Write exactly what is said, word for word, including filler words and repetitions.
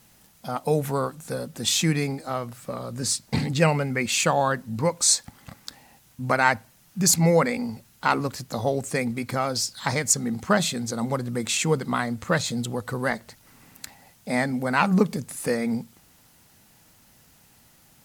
uh, over the, the shooting of uh, this gentleman, Rayshard Brooks. But I this morning, I looked at the whole thing because I had some impressions, and I wanted to make sure that my impressions were correct. And when I looked at the thing,